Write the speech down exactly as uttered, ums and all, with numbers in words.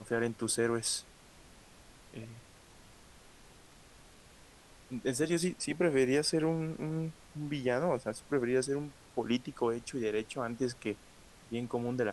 confiar en tus héroes. Eh, en serio, sí, sí preferiría ser un, un, un villano, o sea, sí preferiría ser un político hecho y derecho antes que bien común de la